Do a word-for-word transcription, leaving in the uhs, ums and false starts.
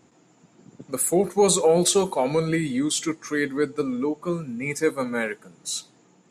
The fort was also commonly used to trade with the local Native Americans.